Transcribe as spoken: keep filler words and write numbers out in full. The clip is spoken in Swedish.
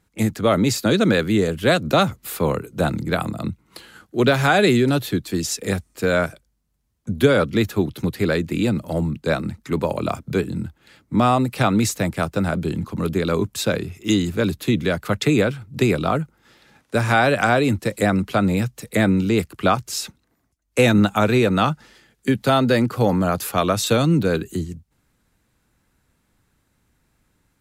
inte bara missnöjda med, vi är rädda för den grannen. Och det här är ju naturligtvis ett eh, dödligt hot mot hela idén om den globala byn. Man kan misstänka att den här byn kommer att dela upp sig i väldigt tydliga kvarter, delar. Det här är inte en planet, en lekplats, en arena, utan den kommer att falla sönder i